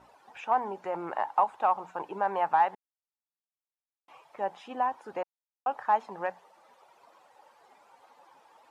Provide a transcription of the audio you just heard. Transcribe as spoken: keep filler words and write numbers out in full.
Schon mit dem Auftauchen von immer mehr Weiblichen gehört Sheila zu den erfolgreichen Rap